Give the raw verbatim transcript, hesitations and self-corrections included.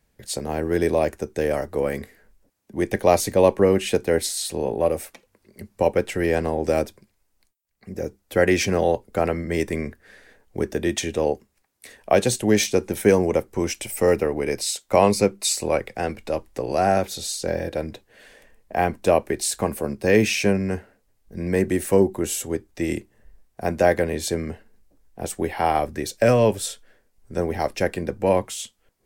And I really like that they are going with the classical approach, that there's a lot of puppetry and all that. The traditional kind of meeting with the digital. I just wish that the film would have pushed further with its concepts, like amped up the laughs, as said, and amped up its confrontation, and maybe focus with the antagonism, as we have these elves, then we have Jack in the Box,